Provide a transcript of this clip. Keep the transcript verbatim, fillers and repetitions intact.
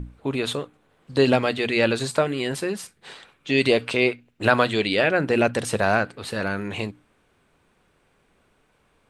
curioso, de la mayoría de los estadounidenses, yo diría que la mayoría eran de la tercera edad, o sea, eran gente